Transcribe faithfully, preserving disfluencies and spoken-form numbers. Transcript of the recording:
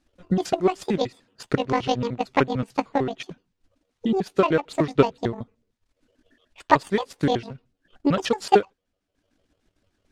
не согласились с предложением господина Стаховича и не стали обсуждать его. Впоследствии же начался